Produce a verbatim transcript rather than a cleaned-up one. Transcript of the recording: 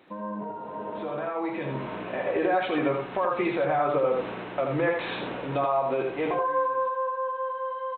So now we can, it actually, the Farfisa has a, a mix knob that introduces